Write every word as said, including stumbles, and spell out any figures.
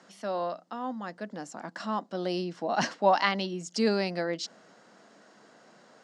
I thought, oh my goodness, I can't believe what, what Annie's doing originally.